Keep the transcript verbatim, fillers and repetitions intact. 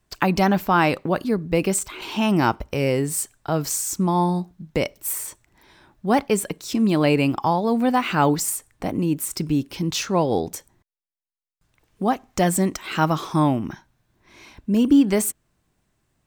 identify what your biggest hang-up is of small bits. What is accumulating all over the house that needs to be controlled? What doesn't have a home? Maybe this